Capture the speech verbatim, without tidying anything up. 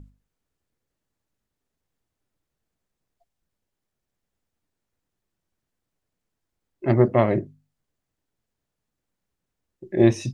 Un peu pareil. Et si